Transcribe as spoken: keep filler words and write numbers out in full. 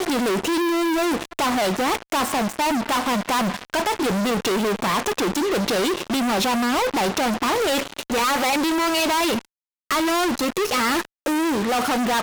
dược liệu thiên nhiên như cà hòe giác, cà phồng xanh, cà hoàng cầm có tác dụng điều trị hiệu quả các triệu chứng bệnh trĩ, đi ngoài ra máu, đại tràng, táo nhiệt. Dạ, vậy em đi mua ngay đây. Alo, chị Tuyết ạ? À? Ừ, lâu không gặp,